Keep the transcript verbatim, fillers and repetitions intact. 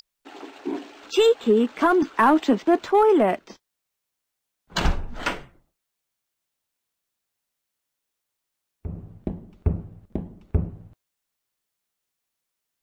Cheeky comes out of the toilet.